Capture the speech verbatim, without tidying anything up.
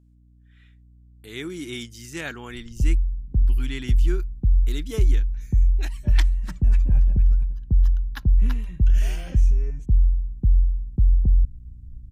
Et oui, et il disait allons à l'Élysée brûler les vieux et les vieilles. Ah, c'est...